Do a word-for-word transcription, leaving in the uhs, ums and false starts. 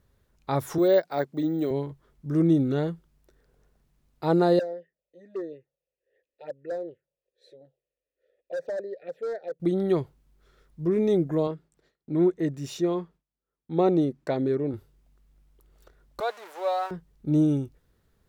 Afue akpinyo blunina anaya ile ablang su ofali afue akpinyo bluningluan nu édition mani Cameroun, Côte d'Ivoire ni